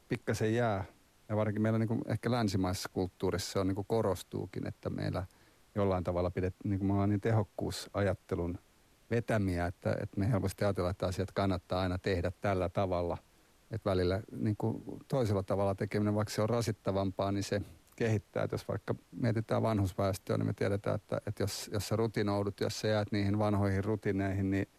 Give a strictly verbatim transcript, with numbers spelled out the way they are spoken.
pikkasen jää. Ja varsinkin meillä niin kuin ehkä länsimaisessa kulttuurissa se on niin kuin korostuukin, että meillä jollain tavalla pidet, niin kuin me ollaan niin tehokkuusajattelun vetämiä, että, että me helposti ajatellaan, että asiat kannattaa aina tehdä tällä tavalla. Että välillä niin kuin toisella tavalla tekeminen, vaikka se on rasittavampaa, niin se kehittää. Että jos vaikka mietitään vanhusväestöä, niin me tiedetään, että, että jos, jos sä rutinoudut, jos sä jäät niihin vanhoihin rutiineihin, niin